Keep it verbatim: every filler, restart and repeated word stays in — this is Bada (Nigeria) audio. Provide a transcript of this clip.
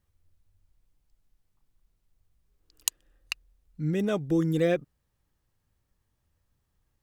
Mina bony rap